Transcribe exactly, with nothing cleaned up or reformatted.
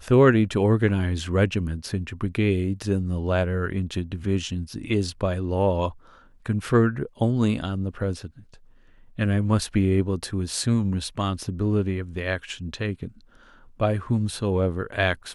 Authority to organize regiments into brigades and the latter into divisions is by law conferred only on the President, and I must be able to assume responsibility of the action taken by whomsoever acts